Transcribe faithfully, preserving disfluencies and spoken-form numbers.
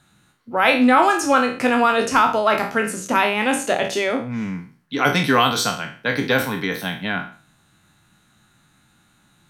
Right? No one's want going to want to topple like a Princess Diana statue. Mm. Yeah, I think you're onto something. That could definitely be a thing, yeah.